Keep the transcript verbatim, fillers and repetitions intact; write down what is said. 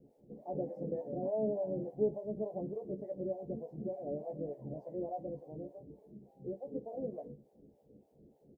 hasta que se me grabó, me pude pasar solo con Drew, pensé que tenía muchas posiciones, la verdad que la saqué barata en ese momento, y después fui por Irland.